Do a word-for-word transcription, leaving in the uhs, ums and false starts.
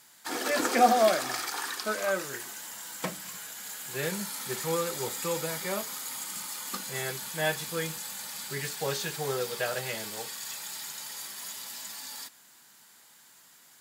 It's gone forever. Then the toilet will fill back up, and magically we just flush the toilet without a handle.